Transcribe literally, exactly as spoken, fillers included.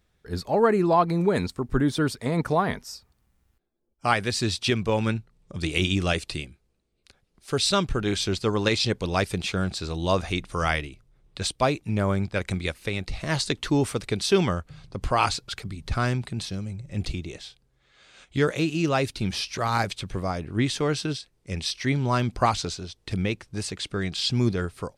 is already logging wins for producers and clients. Hi, this is Jim Bowman of the A E Life team. For some producers, the relationship with life insurance is a love-hate variety. Despite knowing that it can be a fantastic tool for the consumer, the process can be time-consuming and tedious. Your A E Life team strives to provide resources and streamlined processes to make this experience smoother for